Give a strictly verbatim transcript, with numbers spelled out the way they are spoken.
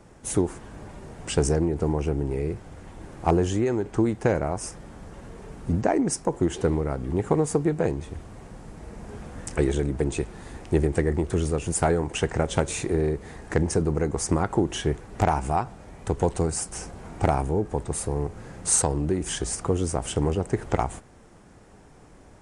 słów przeze mnie to może mniej, ale żyjemy tu i teraz i dajmy spokój już temu radiu, niech ono sobie będzie. A jeżeli będzie, nie wiem, tak jak niektórzy zarzucają, przekraczać yy, granicę dobrego smaku czy prawa, to po to jest prawo, po to są sądy i wszystko, że zawsze można tych praw